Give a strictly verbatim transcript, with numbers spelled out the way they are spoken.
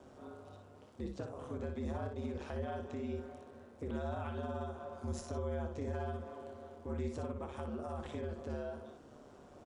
لتأخذ بهذه الحياة إلى أعلى مستوياتها ولتربح الآخرة